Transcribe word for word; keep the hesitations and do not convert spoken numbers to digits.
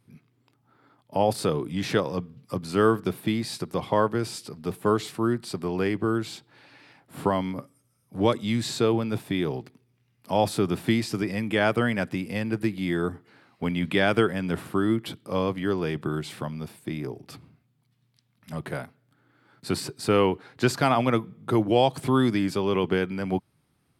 Also, you shall ob- observe the feast of the harvest of the firstfruits of the labors from what you sow in the field. Also, the feast of the ingathering at the end of the year, when you gather in the fruit of your labors from the field. Okay. So, so just kind of, I'm going to go walk through these a little bit, and then we'll